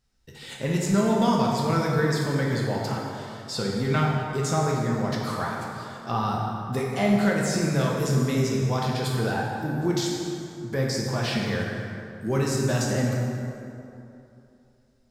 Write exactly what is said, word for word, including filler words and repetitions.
And it's Noah Baumbach. He's one of the greatest filmmakers of all time. So you're not, it's not like you're gonna watch crap. Uh, the end credit scene though is amazing. Watch it just for that. Which begs the question here, what is the best end